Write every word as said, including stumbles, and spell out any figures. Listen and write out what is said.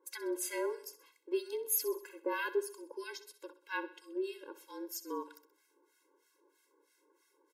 Sta menziuns vegnan surcredadas cun cuosts per parturir affons mort.